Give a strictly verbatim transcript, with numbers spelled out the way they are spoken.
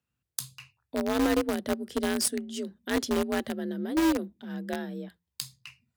Ow'amali bw'atabukira nsujju anti ne bw'ataba na mannyo agaaya.